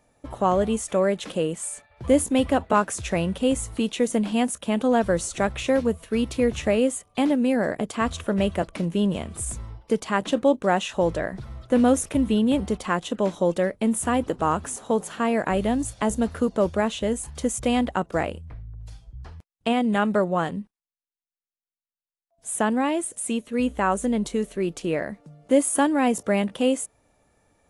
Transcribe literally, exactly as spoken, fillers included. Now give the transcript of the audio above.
Quality storage case. This makeup box train case features enhanced cantilever structure with three-tier trays and a mirror attached for makeup convenience. Detachable brush holder. The most convenient detachable holder inside the box holds higher items as Makupo brushes to stand upright. And number one. Sunrise C three thousand two three tier. This Sunrise brand case